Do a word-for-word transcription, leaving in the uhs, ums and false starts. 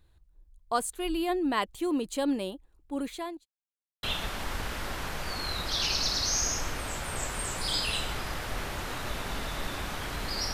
Australian Matthew मिचमने पुरुषांच्या